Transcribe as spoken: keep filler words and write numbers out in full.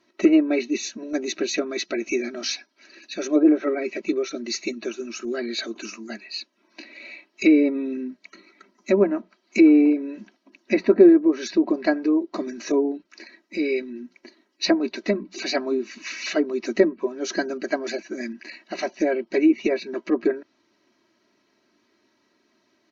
teñen máis dis, unha dispersión máis parecida a nosa. O sea, os modelos organizativos son distintos de uns lugares a outros lugares. E, e bueno, e, isto que vos estou contando comenzou eh, xa moito tempo, xa moi, fai moito tempo. Nos cando empezamos a, a facer pericias no propio